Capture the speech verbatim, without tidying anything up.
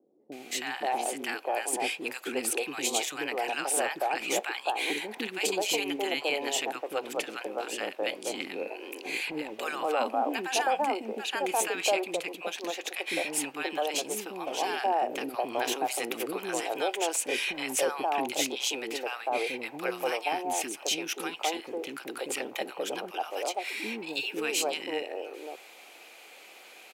Wizyta u nas Jego Królewskiej Mości Juana Carlosa, króla Hiszpanii, który właśnie dzisiaj na terenie naszego obwodu w Czerwonym Borze będzie polował na bażanty. Bażanty stały się jakimś takim może troszeczkę symbolem nadleśnictwa Łomża, taką naszą wizytówką na zewnątrz przez całą praktycznie zimę trwały polowania. Sezon się już kończy, tylko do końca lutego można polować i właśnie